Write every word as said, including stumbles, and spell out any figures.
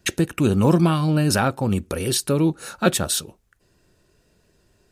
rešpektuje normálne zákony priestoru a času.